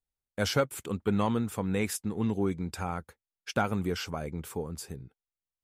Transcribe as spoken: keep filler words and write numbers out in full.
Erschöpft und benommen vom nächsten unruhigen Tag starren wir schweigend vor uns hin.